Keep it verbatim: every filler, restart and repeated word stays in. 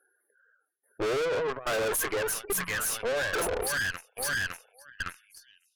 War or violence against against or animals.